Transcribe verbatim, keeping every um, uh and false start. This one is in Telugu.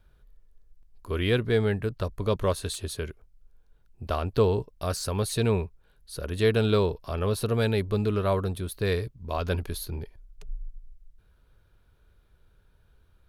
కొరియర్ పేమెంట్ తప్పుగా ప్రాసెస్ చేసారు, దాంతో ఆ సమస్యను సరిచేయడంలో అనవసరమైన ఇబ్బందులు రావడం చూస్తే బాధనిపిస్తుంది.